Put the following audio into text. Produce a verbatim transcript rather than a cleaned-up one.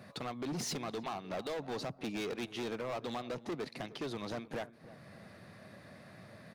Una bellissima domanda. Dopo sappi che rigirerò la domanda a te, perché anch'io sono sempre a